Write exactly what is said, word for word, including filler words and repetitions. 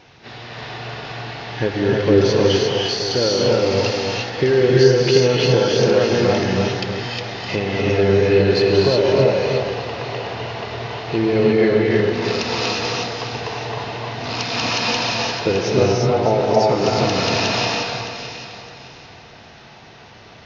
Heavier places. So, here is the campsite, and there is play. Maybe over here, over here. But it's not all the time.